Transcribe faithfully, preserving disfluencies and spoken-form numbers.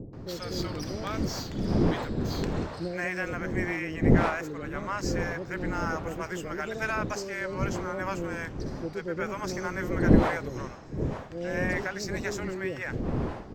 Σας όλο το patch, πείτε μας. Ναι, ήταν ένα παιχνίδι γενικά εύκολο για μας. Ε, πρέπει να προσπαθήσουμε καλύτερα, πας και μπορέσουμε να ανεβάσουμε το επίπεδό μας και να ανέβουμε κατηγορία του χρόνου. Ε, καλή συνέχεια σε όλους, με υγεία.